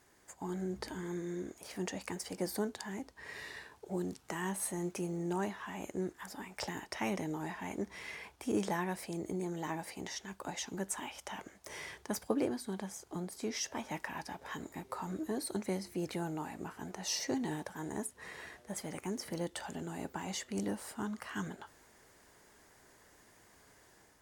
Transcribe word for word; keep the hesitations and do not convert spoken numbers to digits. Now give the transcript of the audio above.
Und ähm, ich wünsche euch ganz viel Gesundheit. Und das sind die Neuheiten, also ein kleiner Teil der Neuheiten, die die Lagerfeen in dem Lagerfeen-Schnack euch schon gezeigt haben. Das Problem ist nur, dass uns die Speicherkarte abhanden gekommen ist und wir das Video neu machen. Das Schöne daran ist, dass wir da ganz viele tolle neue Beispiele von Carmen